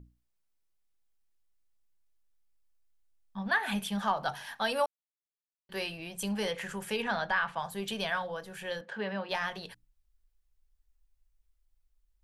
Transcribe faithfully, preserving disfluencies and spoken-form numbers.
哦，那还挺好的啊，因为对于经费的支出非常的大方，所以这点让我就是特别没有压力。